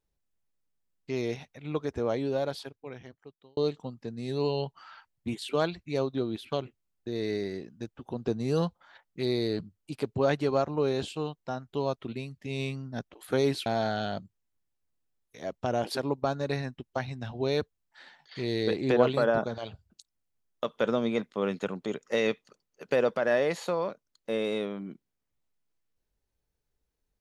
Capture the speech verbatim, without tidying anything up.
que es lo que te va a ayudar a hacer, por ejemplo, todo el contenido visual y audiovisual de, de tu contenido, eh, y que puedas llevarlo eso tanto a tu LinkedIn, a tu Facebook, a- a- para hacer los banners en tus páginas web, eh, Pe- Pero igual en tu para, canal. oh, perdón Miguel por interrumpir, Eh, p- pero para eso, eh,